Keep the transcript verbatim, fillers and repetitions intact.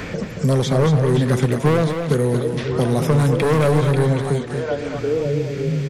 No lo sabemos, porque tiene que hacerle pruebas, pero por la zona en que era, yo creemos que...